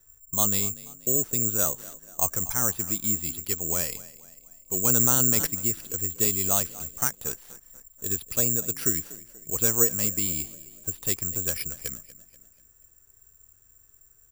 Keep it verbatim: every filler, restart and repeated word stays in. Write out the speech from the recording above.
Money, all things else, are comparatively easy to give away. But when a man makes a gift of his daily life and practice, it is plain that the truth, whatever it may be, has taken possession of him.